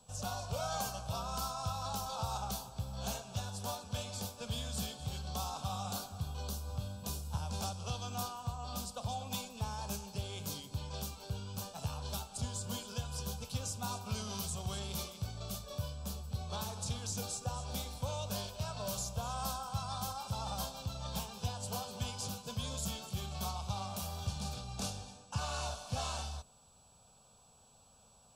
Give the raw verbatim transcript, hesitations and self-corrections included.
It's our world apart, and that's what makes the music hit my heart. I've got loving arms to hold me night and day, and I've got two sweet lips to kiss my blues away. My tears have stopped before they ever start, and that's what makes the music hit my heart. I've got